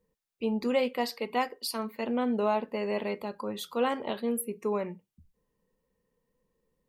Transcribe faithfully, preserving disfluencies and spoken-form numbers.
Pintura ikasketak San Fernando Arte Ederretako Eskolan egin zituen.